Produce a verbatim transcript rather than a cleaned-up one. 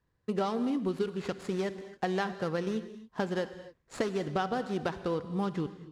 گاؤں میں بزرگ شخصیت اللہ کا ولی حضرت سید بابا جی بہتور موجود